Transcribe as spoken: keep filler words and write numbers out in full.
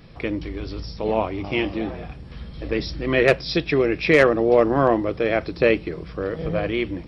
because it's the law. You can't do that. They, they may have to sit you in a chair in a warden room, but they have to take you for, for that evening.